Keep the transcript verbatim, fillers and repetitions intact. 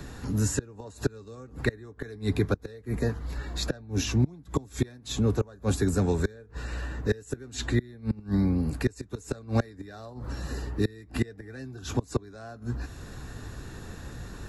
de ser o vosso treinador, quer eu, quer a minha equipa técnica. Estamos muito confiantes no trabalho que vamos ter que desenvolver. Sabemos que, que a situação não é ideal, que é de grande responsabilidade.